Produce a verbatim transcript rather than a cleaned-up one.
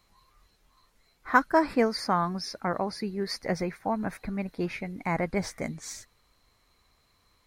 Hakka hill songs are also used as a form of communication at a distance.